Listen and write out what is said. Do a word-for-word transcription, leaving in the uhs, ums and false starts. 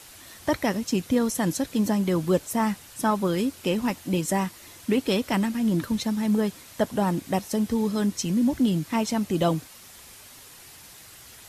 Tất cả các chỉ tiêu sản xuất kinh doanh đều vượt xa so với kế hoạch đề ra. Lũy kế cả năm hai nghìn không trăm hai mươi, tập đoàn đạt doanh thu hơn chín mươi mốt nghìn hai trăm tỷ đồng,